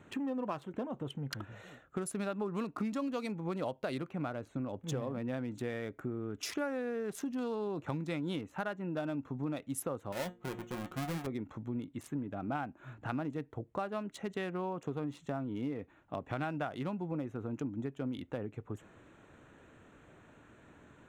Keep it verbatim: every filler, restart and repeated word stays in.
측면으로 봤을 때는 어떻습니까? 이게? 그렇습니다. 뭐 물론 긍정적인 부분이 없다 이렇게 말할 수는 없죠. 네. 왜냐하면 이제 그 출혈 수주 경쟁이 사라진다는 부분에 있어서 그래도 좀 긍정적인 부분이 있습니다만 다만 이제 독과점 체제로 조선시장이 변한다 이런 부분에 있어서는 좀 문제점이 있다 이렇게 볼 수.